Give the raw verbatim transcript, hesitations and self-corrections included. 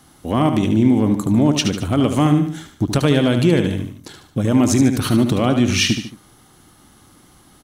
הוראה בימים ובמקומות שלקהל לבן מותר היה להגיע אליהם. הוא היה מאזין לתחנות רדיו ש...